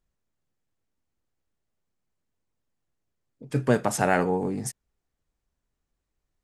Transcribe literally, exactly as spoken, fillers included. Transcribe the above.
Te puede pasar algo.